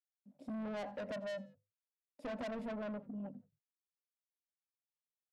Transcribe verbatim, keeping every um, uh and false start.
que eu tava, que eu tava jogando com.